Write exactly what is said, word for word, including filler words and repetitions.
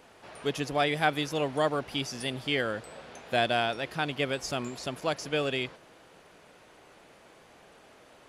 which is why you have these little rubber pieces in here that uh, that kind of give it some some flexibility.